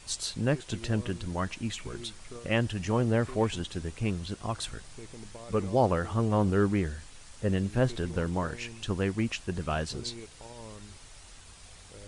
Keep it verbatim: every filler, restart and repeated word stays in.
next attempted to march eastwards, and to join their forces to the king's at Oxford. But Waller hung on their rear, and infested their march till they reached the Devizes.